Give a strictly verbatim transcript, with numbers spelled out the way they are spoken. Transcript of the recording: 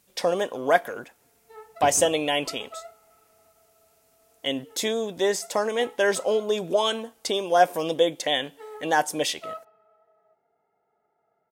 tournament record by sending nine teams. And to this tournament, there's only one team left from the Big Ten, and that's Michigan.